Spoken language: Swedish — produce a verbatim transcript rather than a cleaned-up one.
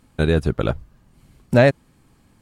Är det typ eller? Nej.